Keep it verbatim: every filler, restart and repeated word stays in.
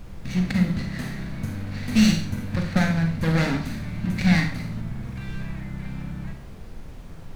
You can see the front of the race. You can't.